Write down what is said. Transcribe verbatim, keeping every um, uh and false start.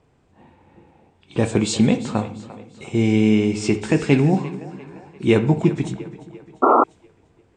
Il a fallu s'y mettre et c'est très très lourd. Il y a beaucoup de petites